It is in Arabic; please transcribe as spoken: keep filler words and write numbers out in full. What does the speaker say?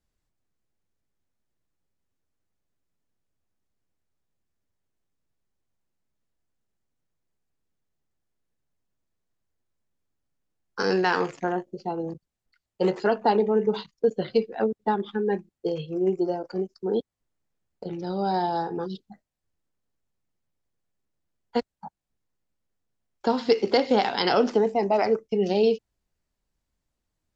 لا، ما اتفرجتش عليه. اللي اتفرجت عليه برضو حسيته سخيف قوي، بتاع محمد هنيدي ده، وكان اسمه ايه؟ اللي هو معلش، تافه تافه. انا قلت مثلا بقى بقاله كتير غايب.